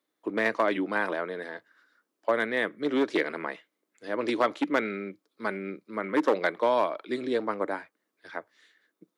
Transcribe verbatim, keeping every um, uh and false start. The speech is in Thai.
คุณแม่ก็อายุมากแล้วเนี่ยนะฮะเพราะนั้นเนี่ยไม่รู้จะเถียงกันทำไมนะฮะบางทีความคิดมันมันมันไม่ตรงกันก็เลี่ยงๆบ้างก็ได้นะครับ